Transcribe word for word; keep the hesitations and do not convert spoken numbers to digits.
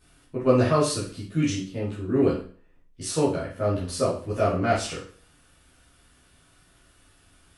But when the house of Kikuji came to ruin, Isogai found himself without a master.